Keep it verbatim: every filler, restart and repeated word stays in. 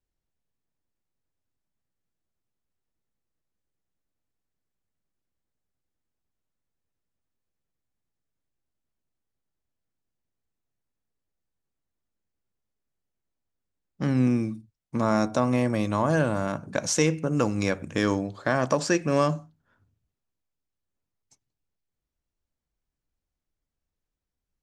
Ừm, mà tao nghe mày nói là cả sếp lẫn đồng nghiệp đều khá là toxic đúng không?